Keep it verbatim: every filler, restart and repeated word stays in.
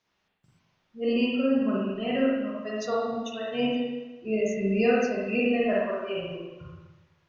El hijo del molinero no pensó mucho en ello y decidió seguirle la corriente.